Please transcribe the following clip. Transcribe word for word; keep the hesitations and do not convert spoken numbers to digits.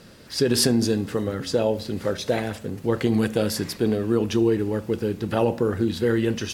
citizens and from ourselves and for our staff and working with us. It's been a real joy to work with a developer who's very interested